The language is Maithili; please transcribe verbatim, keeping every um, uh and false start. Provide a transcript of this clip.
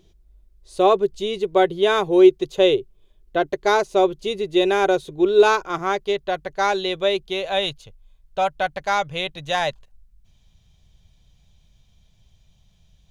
सब चीज बढ़िआँ होइत छै, टटका सबचीज जेना रसगुल्ला अहाँके टटका लेबयके अछि तऽ टटका भेट जायत।